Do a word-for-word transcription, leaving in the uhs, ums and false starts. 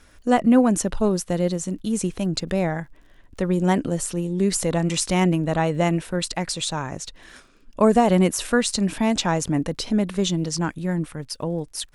Let no one suppose that it is an easy thing to bear, the relentlessly lucid understanding that I then first exercised, or that in its first enfranchisement the timid vision does not yearn for its old